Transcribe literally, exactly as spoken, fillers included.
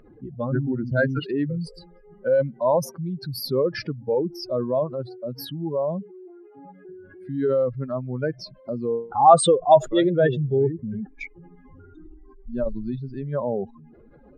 Ja gut, das heisst halt eben, ähm, ask me to search the boats around Azura für, für ein Amulett. Also, also auf irgendwelchen Booten. Ja, so sehe ich das eben ja auch.